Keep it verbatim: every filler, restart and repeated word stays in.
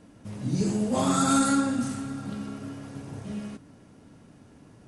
You want